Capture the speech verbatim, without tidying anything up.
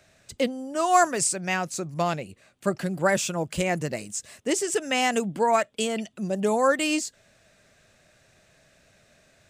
enormous amounts of money for congressional candidates. This is a man who brought in minorities